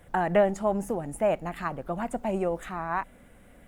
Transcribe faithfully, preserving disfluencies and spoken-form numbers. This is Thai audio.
เดินชมสวนเสร็จนะคะเดี๋ยวก็ว่าจะไปโยคะ